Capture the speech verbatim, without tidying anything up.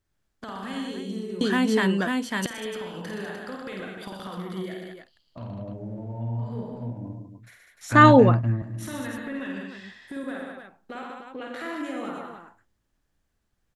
ต่อให้ยืนอยู่ข้างฉันแบบใจของเธอก็เป็นแบบของเขาอยู่ดีอะอ๋อโอ้โหเศอ่าร้าอ่ะอ่าอ่าเศร้านะเป็นเหมือนฟิลแบบรักรักข้างเดียวอะ